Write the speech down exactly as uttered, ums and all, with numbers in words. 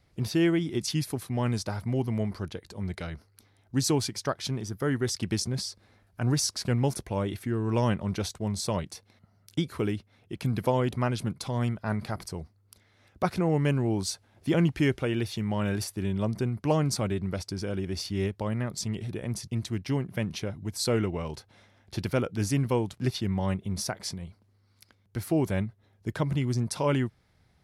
In theory, it's useful for miners to have more than one project on the go. Resource extraction is a very risky business, and risks can multiply if you're reliant on just one site. Equally, it can divide management time and capital. Bakken Oil Minerals, the only pure-play lithium miner listed in London, blindsided investors earlier this year by announcing it had entered into a joint venture with SolarWorld to develop the Zinnwald lithium mine in Saxony. Before then, the company was entirely